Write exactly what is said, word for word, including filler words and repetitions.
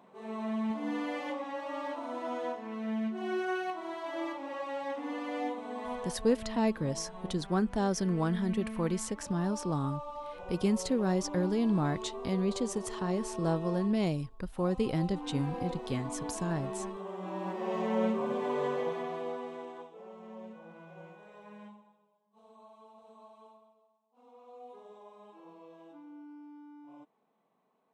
The swift Tigris, which is one thousand one hundred forty-six miles long, begins to rise early in March and reaches its highest level in May. Before the end of June, it again subsides.